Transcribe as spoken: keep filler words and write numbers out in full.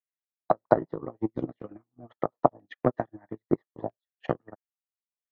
El tall geològic de la zona mostra els terrenys quaternaris disposats sobre la riba.